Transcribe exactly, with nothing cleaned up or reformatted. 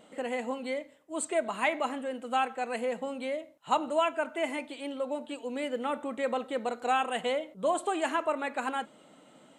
देख रहे होंगे, उसके भाई बहन जो इंतजार कर रहे होंगे। हम दुआ करते हैं कि इन लोगों की उम्मीद न टूटे बल्कि बरकरार रहे। दोस्तों यहाँ पर मैं कहना